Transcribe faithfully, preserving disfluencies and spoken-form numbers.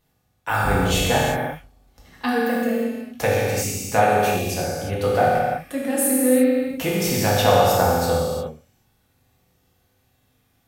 Ahoj Miška. Ahoj Peter. Takže ty si tanečnica, je to tak? Tak asi hej. Kedy si začala s tancom?